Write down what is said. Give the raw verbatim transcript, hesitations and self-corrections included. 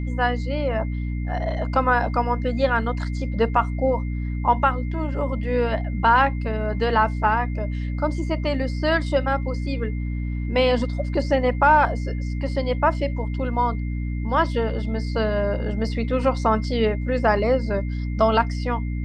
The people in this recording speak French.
envisager, euh, euh, comme, un- comme on peut dire, un autre type de parcours. On parle toujours du bac, euh, de la fac, euh, comme si c'était le seul chemin possible. Mais je trouve que ce n'est pas, ce- que ce n'est pas fait pour tout le monde. Moi, je, je me, se- je me suis toujours sentie plus à l'aise dans l'action.